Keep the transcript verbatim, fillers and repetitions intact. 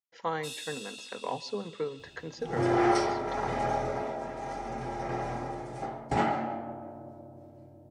Flying tournaments have also improved considerably in recent times.